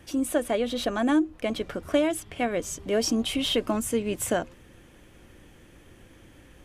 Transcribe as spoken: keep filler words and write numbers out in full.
新色彩又是什么呢？根据 Puclairs Paris 流行趋势公司预测，